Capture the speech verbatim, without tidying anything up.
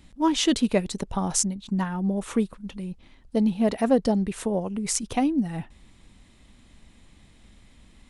Why should he go to the parsonage now more frequently than he had ever done before Lucy came there?